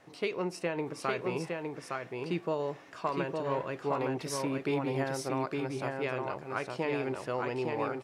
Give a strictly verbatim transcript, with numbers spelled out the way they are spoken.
Caitlin's standing beside Caitlin's me. standing beside me. People comment People about like wanting to see like, baby hands and all that kind of stuff. Yeah, no, I can't even film anymore.